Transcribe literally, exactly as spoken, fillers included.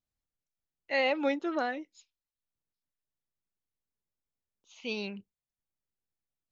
É, muito mais. Sim.